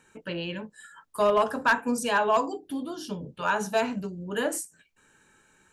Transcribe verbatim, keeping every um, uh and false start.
tempero, coloca para cozinhar logo tudo junto, as verduras